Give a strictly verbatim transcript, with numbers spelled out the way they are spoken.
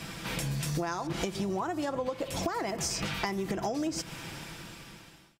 Well, if you want to be able to look at planets and you can only